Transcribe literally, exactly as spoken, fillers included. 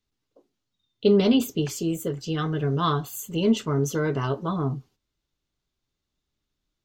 In many species of geometer moths, the inchworms are about long.